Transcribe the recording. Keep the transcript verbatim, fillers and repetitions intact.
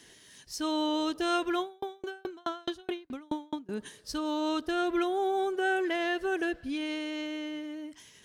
Saute blonde, ma jolie blonde, saute blonde, lève le pied.